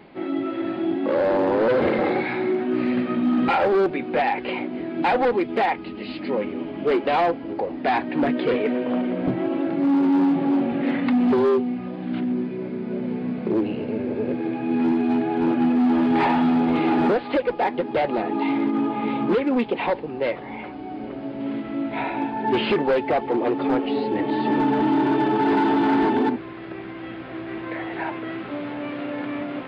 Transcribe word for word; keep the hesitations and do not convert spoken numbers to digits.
I will be back. I will be back to destroy you. Right now, I'm going back to my cave. Let's take it back to Bedland. Maybe we can help him there. He should wake up from unconsciousness.